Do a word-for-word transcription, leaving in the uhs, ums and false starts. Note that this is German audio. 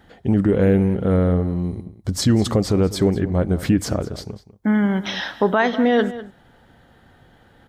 individuellen ähm, Beziehungskonstellationen eben halt eine Vielzahl ist. Ne? Mhm. Wobei ich mir